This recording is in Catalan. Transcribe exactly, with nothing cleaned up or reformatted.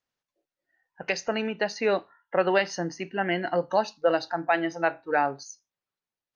Aquesta limitació redueix sensiblement el cost de les campanyes electorals.